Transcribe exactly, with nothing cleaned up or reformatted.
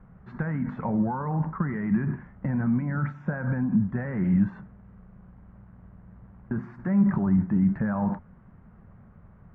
states a world created in a mere seven days, distinctly detailed